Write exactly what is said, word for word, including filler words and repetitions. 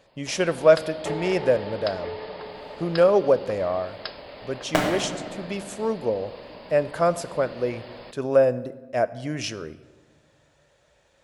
You should have left it to me then, madame, who know what they are, but you wished to be frugal and consequently to lend at usury.